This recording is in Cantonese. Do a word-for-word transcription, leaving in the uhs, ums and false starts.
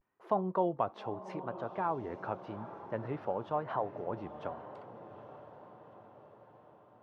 風高物燥，切勿在郊野決戰，引起火災後果嚴重。